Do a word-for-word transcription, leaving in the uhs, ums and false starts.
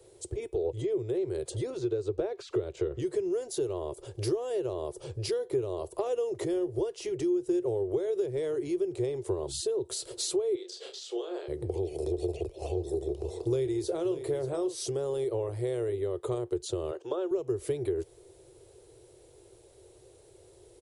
people, you name it. Use it as a back scratcher. You can rinse it off, dry it off, jerk it off. I don't care what you do with it or where the hair even came from. Silks, suedes, swag. Ladies, I don't care how smelly or hairy your carpets are. My rubber finger